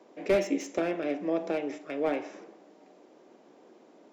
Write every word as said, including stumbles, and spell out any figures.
I guess it's time I have more time with my wife.